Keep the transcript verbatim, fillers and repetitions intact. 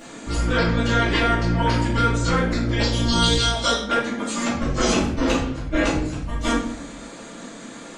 Для меня я мог тебя взять, ты не моя, тогда не почему.